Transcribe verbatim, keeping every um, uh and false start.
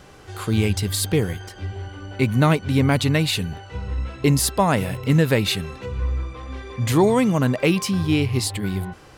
creative spirit, ignite the imagination, inspire innovation. Drawing on an eighty-year history of